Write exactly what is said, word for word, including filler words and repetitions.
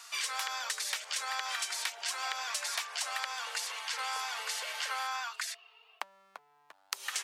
drugs, drugs, drugs, drugs.